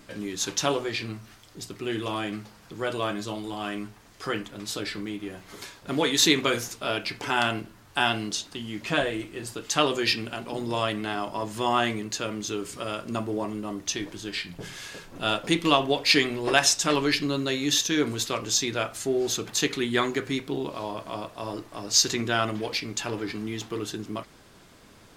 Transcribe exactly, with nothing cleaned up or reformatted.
news. So television is the blue line, the red line is online, print and social media. And what you see in both uh, Japan and the U K is that television and online now are vying in terms of uh, number one and number two position. Uh, people are watching less television than they used to, and we're starting to see that fall. So particularly younger people are, are, are, are sitting down and watching television news bulletins much.